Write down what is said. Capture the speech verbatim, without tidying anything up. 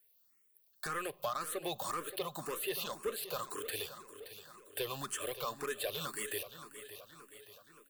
କାରଣ ପାରା ସବୁ ଘର ଭିତରକୁ ବସି ଆସି ଅପରିଷ୍କାର କରୁଥିଲେ, ତେଣୁ ମୁଁ ଝରକା ଉପରେ ଜାଲି ଲଗେଇଦେଲି।